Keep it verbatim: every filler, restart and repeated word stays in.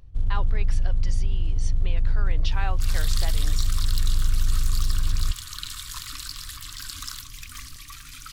Outbreaks of disease may occur in childcare settings.